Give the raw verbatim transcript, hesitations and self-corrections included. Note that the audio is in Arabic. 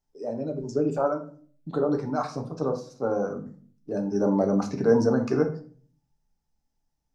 يعني انا بالنسبه لي فعلا ممكن اقول لك ان احسن فتره في، يعني لما لما افتكر ايام زمان كده،